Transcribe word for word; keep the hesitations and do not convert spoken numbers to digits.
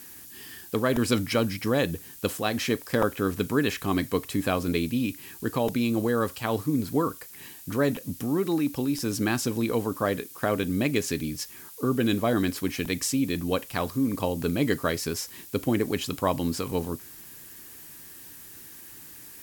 The writers of Judge Dredd, the flagship character of the British comic book two thousand A D, recall being aware of Calhoun's work. Dredd brutally polices massively overcrowded megacities, urban environments which had exceeded what Calhoun called the mega-crisis, the point at which the problems of over...